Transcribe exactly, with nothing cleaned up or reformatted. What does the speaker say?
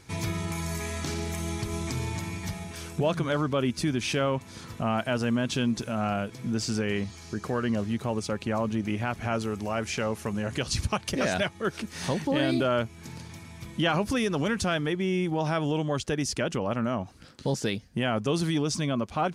Welcome, everybody, to the show. Uh, as I mentioned, uh, this is a recording of You Call This Archaeology, the haphazard live show from the Archaeology Podcast yeah. Network. Hopefully. And, uh, yeah, hopefully in the wintertime, maybe we'll have a little more steady schedule. I don't know. We'll see. Yeah, those of you listening on the podcast,